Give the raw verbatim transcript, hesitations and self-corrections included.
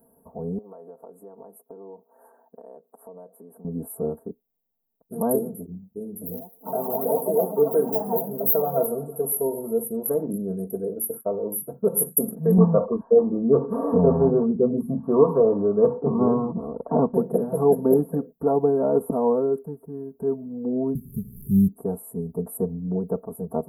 ruim, mas eu fazia mais pelo é, fanatismo de surf. Mas... Entendi, entendi. Agora é que eu, eu pergunto pela razão de que eu sou assim, um velhinho, né? Que daí você fala, você tem que perguntar pro velhinho, eu, eu me senti o velho, né? É, porque realmente pra amanhar essa hora tem que ter muito pique, assim, tem que ser muito aposentado.